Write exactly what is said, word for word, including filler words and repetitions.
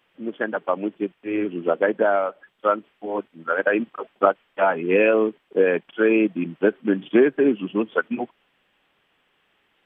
inoshanda pamwe chete zvakaita transport, zvakaita infrastructure, health, uh, trade, investment, zvese izvo zvatino